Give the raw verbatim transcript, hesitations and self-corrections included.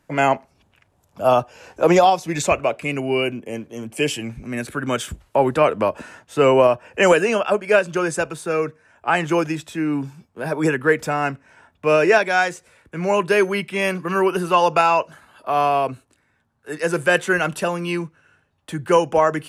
amount. Uh, I mean, obviously, we just talked about candlewood and, and, and fishing. I mean, that's pretty much all we talked about. So, uh, anyway, I hope you guys enjoyed this episode. I enjoyed these two. We had a great time. But, yeah, guys, Memorial Day weekend. Remember what this is all about. Um, as a veteran, I'm telling you to go barbecue.